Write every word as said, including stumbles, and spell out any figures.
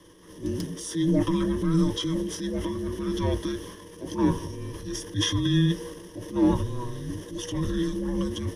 সেই water level বেড়ে যাচ্ছে এবং সেই ওয়াটার লেভেল বেড়ে যাওয়াতে আপনার স্পেশালি আপনার কোস্টাল এরিয়াগুলো যে